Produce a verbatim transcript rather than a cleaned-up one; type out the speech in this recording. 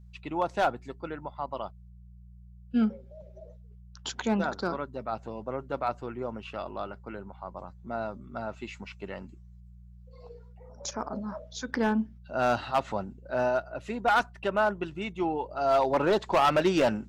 بشكل هو ثابت لكل المحاضرات. امم شكرا دكتور. برد ابعثه برد ابعثه اليوم ان شاء الله لكل المحاضرات، ما ما فيش مشكله عندي ان شاء الله. شكرا. آه عفوا. آه في بعثت كمان بالفيديو، آه وريتكم عمليا